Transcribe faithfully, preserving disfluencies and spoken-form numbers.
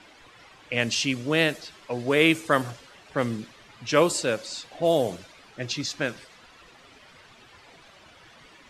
and she went away from, from Joseph's home, and she spent